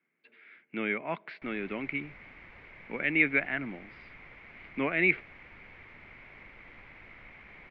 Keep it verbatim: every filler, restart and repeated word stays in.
nor your ox, nor your donkey, or any of your animals, nor any